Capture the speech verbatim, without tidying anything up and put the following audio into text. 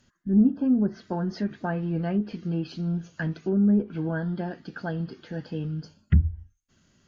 The meeting was sponsored by the United Nations and only Rwanda declined to attend.